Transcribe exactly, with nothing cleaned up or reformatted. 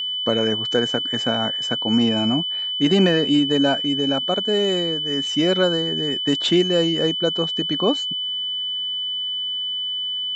para degustar esa, esa, esa comida, ¿no? Y dime, ¿y de la, y de la parte de, de sierra de, de- de Chile hay, hay platos típicos?